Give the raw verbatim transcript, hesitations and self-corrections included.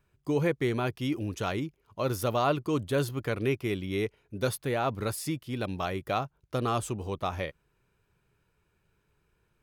کوہ پیما کی اونچائی اور زوال کو جذب کرنے کے لیے دستیاب رسی کی لمبائی کا تناسب ہوتا ہے۔